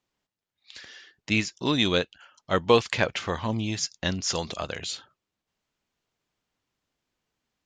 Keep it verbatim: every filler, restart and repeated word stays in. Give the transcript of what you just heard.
These uluit are both kept for home use and sold to others.